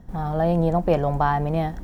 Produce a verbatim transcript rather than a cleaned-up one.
อ้าวแล้วอย่างนี้ต้องเปลี่ยนโรงพยาบาลไหมเนี่ย